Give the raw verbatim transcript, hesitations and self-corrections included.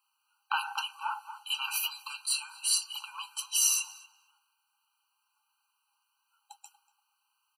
Athéna est la fille de Zeus et de Métis.